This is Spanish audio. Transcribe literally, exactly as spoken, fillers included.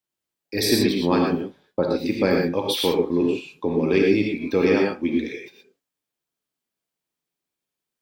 Ese mismo año participa en Oxford Blues como Lady Victoria Wingate.